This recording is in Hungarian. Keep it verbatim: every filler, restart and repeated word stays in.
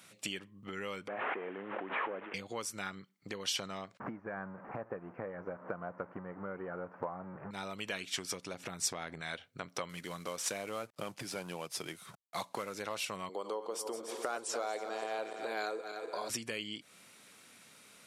tírről beszélünk, úgyhogy én hoznám gyorsan a tizenhetedik helyezettemet, aki még Murray előtt van. Nálam idáig csúszott le Franz Wagner. Nem tudom, mit gondolsz erről. Nem, tizennyolcadik Akkor azért hasonlóan gondolkoztunk. Franz Wagnerrel az idei